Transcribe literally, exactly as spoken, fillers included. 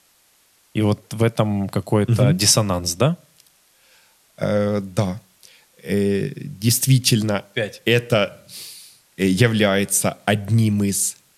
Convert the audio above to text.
И вот в этом какой-то угу. диссонанс, да? Э, да. Э, действительно, Пять. это является одним из